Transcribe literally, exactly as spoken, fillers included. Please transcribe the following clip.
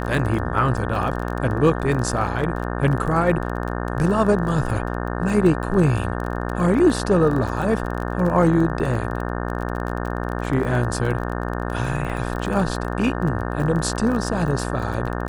Then he mounted up, and looked inside, and cried, "Beloved mother, Lady Queen, are you still alive, or are you dead?" She answered, "I have just eaten, and am still satisfied.